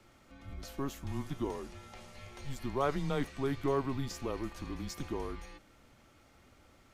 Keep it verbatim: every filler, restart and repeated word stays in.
You must first remove the guard. Use the riving knife blade guard release lever to release the guard.